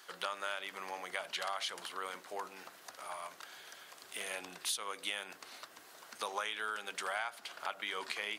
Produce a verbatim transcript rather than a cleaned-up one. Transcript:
I've done that even when we got Josh. It was really important. Um, and so again, the later in the draft, I'd be okay